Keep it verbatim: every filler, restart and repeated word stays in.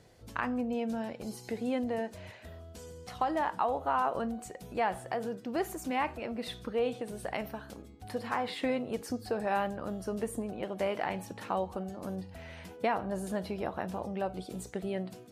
angenehme, inspirierende, tolle Aura und ja, also du wirst es merken im Gespräch, es ist einfach total schön, ihr zuzuhören und so ein bisschen in ihre Welt einzutauchen und ja, und das ist natürlich auch einfach unglaublich inspirierend.